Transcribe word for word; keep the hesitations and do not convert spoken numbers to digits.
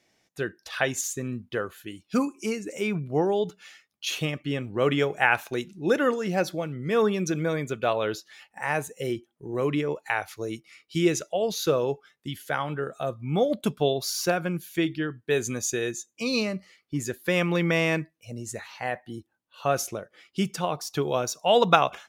Tyson Durfee, who is a world champion rodeo athlete, literally has won millions and millions of dollars as a rodeo athlete. He is also the founder of multiple seven-figure businesses, and he's a family man, and he's a happy hustler. He talks to us all about